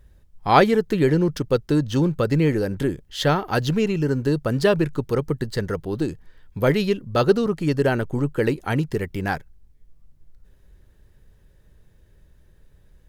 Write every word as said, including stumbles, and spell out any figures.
ஆயிரத்து எழுநூற்று பத்து ஜூன் பதினேழு அன்று ஷா அஜ்மீரிலிருந்து பஞ்சாபிற்கு புறப்பட்டுச் சென்றபோது வழியில் பகதூருக்கு எதிரான குழுக்களை அணி திரட்டினார்.